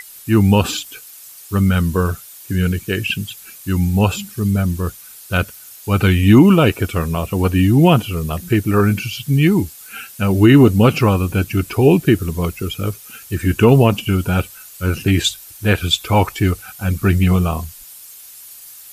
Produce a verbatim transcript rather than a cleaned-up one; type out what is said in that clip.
you must remember communications. You must remember that whether you like it or not, or whether you want it or not, people are interested in you. Now, we would much rather that you told people about yourself. If you don't want to do that, at least let us talk to you and bring you along.